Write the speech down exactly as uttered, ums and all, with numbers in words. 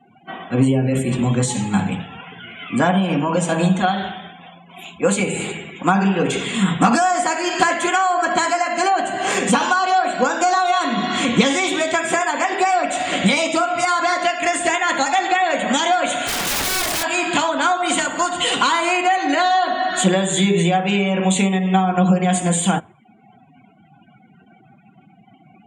እግዚአብሔር ፊት ሞገስ እናገኝ። ዛሬ ሞገስ አግኝተሃል? ዮሴፍ ሽማግሌዎች ሞገስ አግኝታችሁ ነው የምታገለግሉት? ዘማሪዎች፣ ወንጌላውያን፣ የዚህ ቤተክርስቲያን አገልጋዮች፣ የኢትዮጵያ ቤተክርስቲያናት አገልጋዮች፣ መሪዎች አግኝተው ነው የሚሰብኩት? አይደለም። ስለዚህ እግዚአብሔር ሙሴንና ኖህን ያስነሳል።